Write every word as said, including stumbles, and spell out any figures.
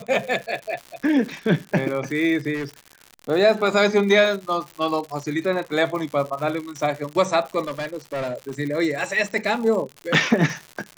Pero sí, sí. Pero ya después a ver si un día nos, nos lo facilitan el teléfono y para mandarle un mensaje, un WhatsApp cuando menos, para decirle, oye, haz este cambio.